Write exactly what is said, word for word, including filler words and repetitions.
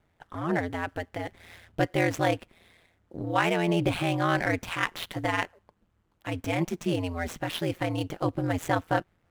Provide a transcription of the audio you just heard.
honor that, but the but there's like, why do I need to hang on or attach to that identity anymore, especially if I need to open myself up